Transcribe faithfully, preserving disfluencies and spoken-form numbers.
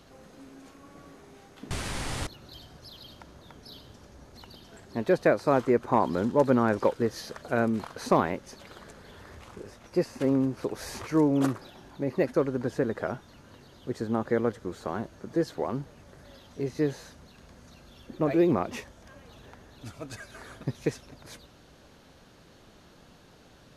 Now just outside the apartment, Rob and I have got this um, site that's just been sort of strewn. I mean, it's next door to the Basilica, which is an archaeological site, but this one is just not right. doing much. It's just